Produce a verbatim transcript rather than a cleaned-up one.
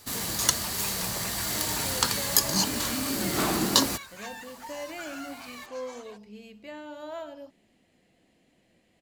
रब करे मुझको भी प्यार।